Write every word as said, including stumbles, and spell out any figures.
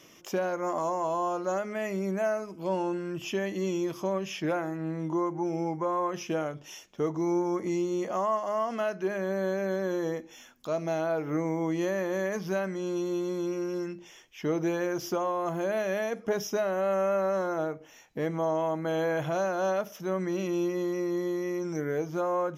در عالم این از غنچه ای خوش رنگ و بو باشد، تو گویی آمده قمر روی زمین، شده صاحب پسر امام هفتمین. رضا